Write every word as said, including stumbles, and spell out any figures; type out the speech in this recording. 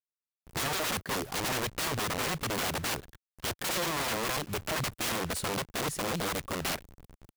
அவரை வெற்றி முடியாததால் வெற்றி சொல்லி பேசி ஏறிக்கொண்டார்.